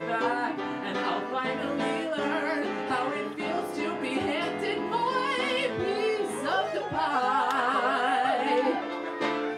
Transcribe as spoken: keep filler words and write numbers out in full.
back, and I'll finally learn how it feels to be handed my piece of the pie.